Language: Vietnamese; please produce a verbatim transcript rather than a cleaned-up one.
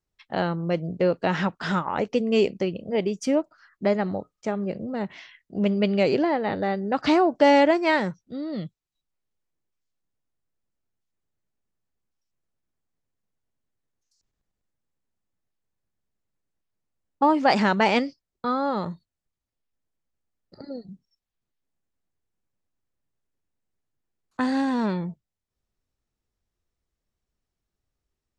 ờ, mình được ờ, học hỏi kinh nghiệm từ những người đi trước. Đây là một trong những mà mình mình nghĩ là là là nó khá ok đó nha. Ừ. Ôi vậy hả bạn? Ờ. Ừ. À.